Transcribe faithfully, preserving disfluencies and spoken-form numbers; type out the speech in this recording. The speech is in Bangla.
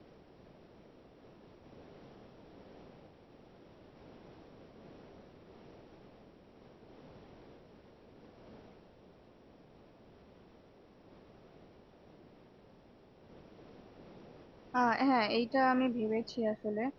আহ হ্যাঁ, এইটা আমি ভেবেছি আসলে।